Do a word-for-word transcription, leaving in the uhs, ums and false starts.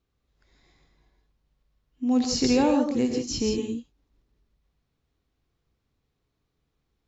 мультсериалы для детей